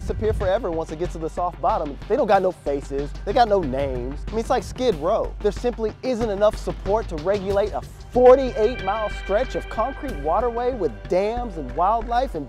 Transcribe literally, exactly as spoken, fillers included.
disappear forever once it gets to the soft bottom. They don't got no faces, they got no names. I mean, it's like Skid Row. There simply isn't enough support to regulate a forty-eight mile stretch of concrete waterway with dams and wildlife and